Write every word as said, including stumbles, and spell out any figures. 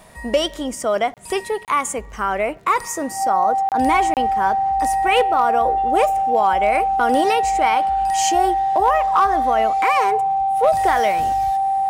baking soda, citric acid powder, Epsom salt, a measuring cup, a spray bottle with water, vanilla extract, shea or olive oil, and food coloring.